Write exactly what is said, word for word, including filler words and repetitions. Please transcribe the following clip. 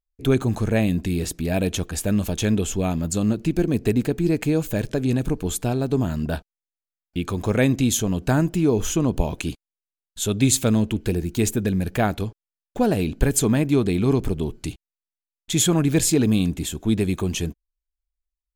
I tuoi concorrenti e spiare ciò che stanno facendo su Amazon ti permette di capire che offerta viene proposta alla domanda. I concorrenti sono tanti o sono pochi? Soddisfano tutte le richieste del mercato? Qual è il prezzo medio dei loro prodotti? Ci sono diversi elementi su cui devi concentrarti.